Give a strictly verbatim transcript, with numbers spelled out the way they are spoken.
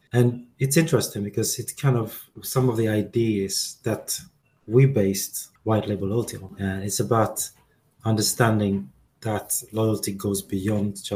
And it's interesting because it's kind of some of the ideas that we based white label loyalty on. And it's about understanding that loyalty goes beyond just